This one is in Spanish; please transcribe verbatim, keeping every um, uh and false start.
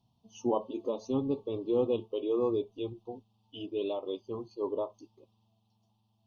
Su aplicación dependió del período de tiempo y de la región geográfica.